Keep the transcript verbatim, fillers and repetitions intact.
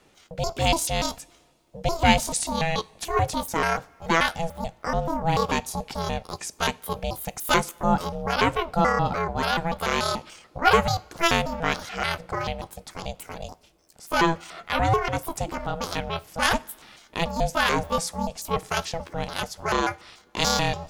Be patient. Be nice towards yourself. That is the only way that you can expect to be successful in whatever goal or whatever diet, whatever plan you might have going into twenty twenty. So I really want us to take a moment and reflect and use that as this week's reflection point as well. And